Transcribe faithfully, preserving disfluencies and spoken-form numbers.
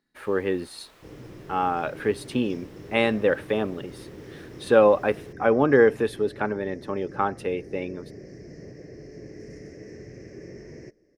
for his uh, for his team and their families. So I I wonder if this was kind of an Antonio Conte thing of